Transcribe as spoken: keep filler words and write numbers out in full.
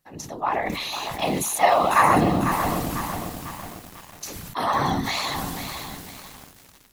comes to the water. And so, um, um